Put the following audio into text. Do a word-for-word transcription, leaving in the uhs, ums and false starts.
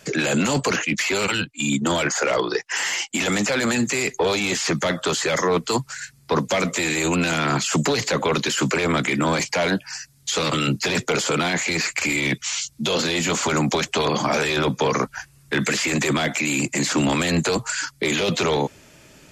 la no prescripción y no al fraude. Y lamentablemente hoy ese pacto se ha roto por parte de una supuesta Corte Suprema que no es tal. Son tres personajes que dos de ellos fueron puestos a dedo por el presidente Macri en su momento, el otro